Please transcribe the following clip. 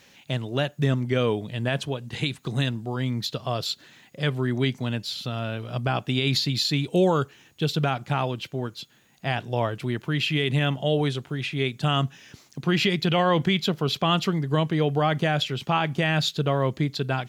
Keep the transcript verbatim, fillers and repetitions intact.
and let them go. And that's what Dave Glenn brings to us every week when it's uh, about the A C C or just about college sports at large. We appreciate him, always appreciate Tom. Appreciate Todaro Pizza for sponsoring the Grumpy Old Broadcasters podcast, todaro pizza dot